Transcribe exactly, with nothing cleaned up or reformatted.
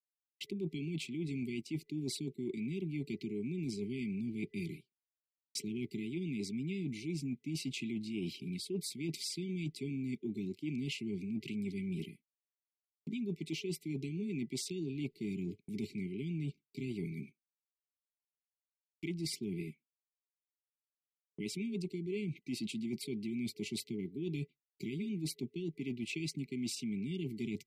чтобы помочь людям войти в ту высокую энергию, которую мы называем новой эрой. Слова Крайона изменяют жизнь тысячи людей и несут свет в самые темные уголки нашего внутреннего мира. Книгу «Путешествие домой» написал Ли Кэрролл, вдохновленный Крайоном. Предисловие. восьмого декабря тысяча девятьсот девяносто шестого года Крайон выступал перед участниками семинара в городке